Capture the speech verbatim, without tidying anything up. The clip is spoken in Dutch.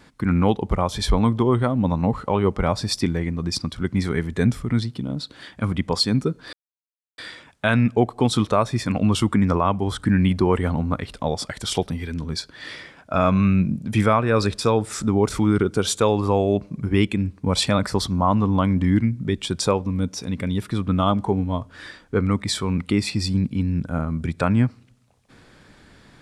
kunnen noodoperaties wel nog doorgaan, maar dan nog al je operaties stilleggen. Dat is natuurlijk niet zo evident voor een ziekenhuis en voor die patiënten. En ook consultaties en onderzoeken in de labo's kunnen niet doorgaan, omdat echt alles achter slot en grendel is. Um, Vivalia zegt zelf, de woordvoerder, het herstel zal weken, waarschijnlijk zelfs maandenlang duren. Beetje hetzelfde met, en ik kan niet even op de naam komen, maar we hebben ook eens zo'n case gezien in uh, Brittannië.